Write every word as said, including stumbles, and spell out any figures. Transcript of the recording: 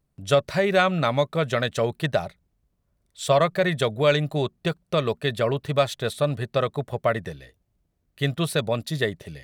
ଜଥାଇରାମ୍ ନାମକ ଜଣେ ଚୌକିଦାର, ସରକାରୀ ଜଗୁଆଳୀଙ୍କୁ ଉତ୍ତ୍ୟକ୍ତ ଲୋକେ ଜଳୁଥିବା ଷ୍ଟେସନ୍ ଭିତରକୁ ଫୋପାଡ଼ିଦେଲେ, କିନ୍ତୁ ସେ ବଞ୍ଚିଯାଇଥିଲେ ।